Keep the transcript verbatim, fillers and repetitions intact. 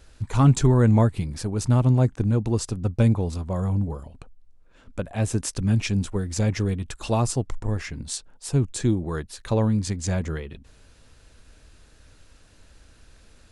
Contour and markings, it was not unlike the noblest of the Bengals of our own world. But as its dimensions were exaggerated to colossal proportions, so too were its colorings exaggerated.